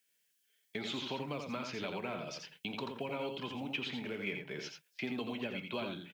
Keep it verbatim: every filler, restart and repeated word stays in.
En sus formas más elaboradas, incorpora otros muchos ingredientes, siendo muy habitual